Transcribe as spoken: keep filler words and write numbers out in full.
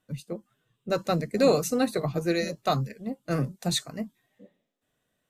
の人だったんだけど、その人が外れたんだよね。うん、確かね。